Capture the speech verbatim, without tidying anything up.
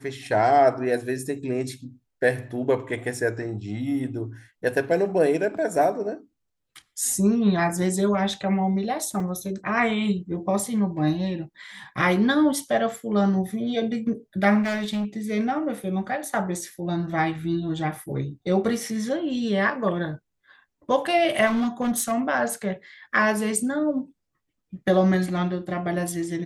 fechado, e às vezes tem cliente que perturba porque quer ser atendido, e até para ir no banheiro é pesado, né? Sim, às vezes eu acho que é uma humilhação. Você, ah, ei, eu posso ir no banheiro? Aí, não, espera fulano vir. Eu digo, dá vontade de a gente dizer, não, meu filho, eu não quero saber se fulano vai vir ou já foi. Eu preciso ir, é agora. Porque é uma condição básica. Às vezes, não, pelo menos lá onde eu trabalho, às vezes ele